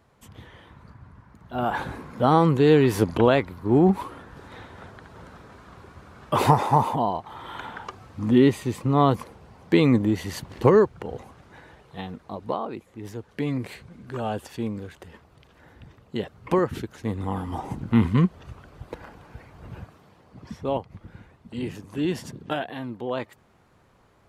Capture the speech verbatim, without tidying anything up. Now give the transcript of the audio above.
Uh, down there is a black goo. Oh, this is not pink, this is purple. And above it is a pink god fingertip. Yeah, perfectly normal. Mm-hmm. So, if this uh, and black